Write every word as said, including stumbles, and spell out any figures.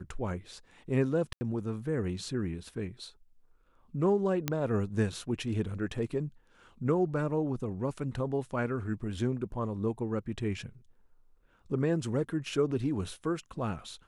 twice, and it left him with a very serious face. No light matter this which he had undertaken, no battle with a rough-and-tumble fighter who presumed upon a local reputation. The man's record showed that he was first class,